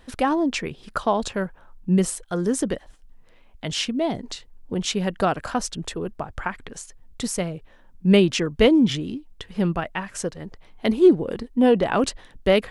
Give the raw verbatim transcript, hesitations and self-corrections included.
With gallantry, he called her Miss Elizabeth, and she meant, when she had got accustomed to it by practice, to say Major Benjy to him by accident, and he would, no doubt, beg